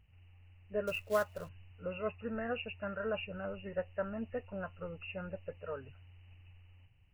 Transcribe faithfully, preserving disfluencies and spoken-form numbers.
De los cuatro, los dos primeros están relacionados directamente con la producción de petróleo.